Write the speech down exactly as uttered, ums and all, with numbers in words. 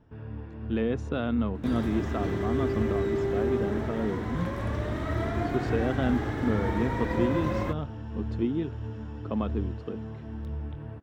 leser noen av de salmene som David skrev i denne perioden, så ser en mye fortvilelse og tvil komme til uttrykk.